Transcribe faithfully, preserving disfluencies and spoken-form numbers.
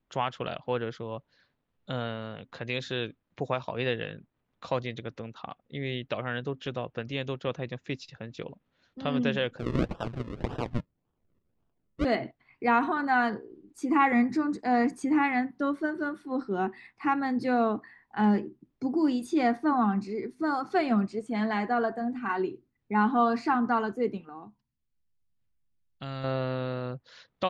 抓出来，或者说，嗯，肯定是不怀好意的人靠近这个灯塔，因为岛上人都知道，本地人都知道它已经废弃很久了，他们在这儿肯定在谈判。对，然后呢，其他人中呃，其他人都纷纷附和，他们就呃不顾一切，奋往直奋奋勇直前，来到了灯塔里，然后上到了最顶楼。呃，到